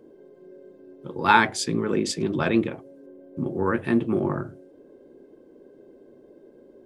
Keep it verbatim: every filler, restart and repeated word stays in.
Relaxing, releasing, and letting go more and more.